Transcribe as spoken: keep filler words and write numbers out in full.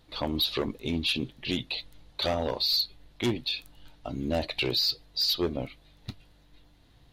comes from ancient Greek "kalos", good, and "nektaris", swimmer.